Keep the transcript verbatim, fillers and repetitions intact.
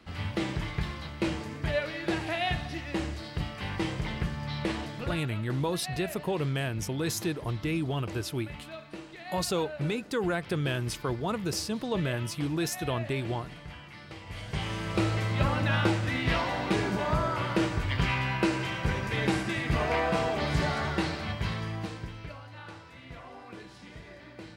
Planning your most difficult amends listed on day one of this week. Also, make direct amends for one of the simple amends you listed on day one. You're not the only one.